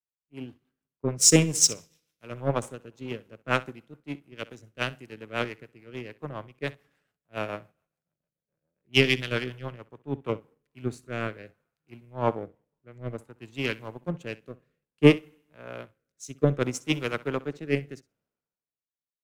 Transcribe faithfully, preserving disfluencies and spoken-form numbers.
il consenso alla nuova strategia da parte di tutti i rappresentanti delle varie categorie economiche. Eh, ieri nella riunione ho potuto illustrare il nuovo, la nuova strategia, il nuovo concetto che eh, si contraddistingue da quello precedente